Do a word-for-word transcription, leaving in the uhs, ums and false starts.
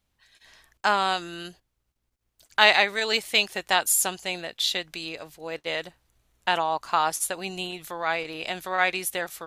Um, I, I really think that that's something that should be avoided at all costs, that we need variety, and variety is there for